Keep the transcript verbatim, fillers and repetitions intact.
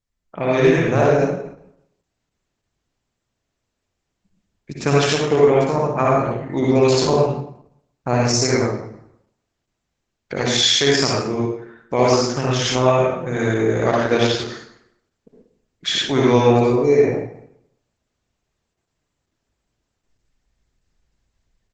Öyle mi? Nereden? Bir tanışma programı falan. Ha, uygulaması falan. Ha, Instagram. Ya şey sanırım bu bazı tanışma e, arkadaşlık uygulamaları oluyor ya.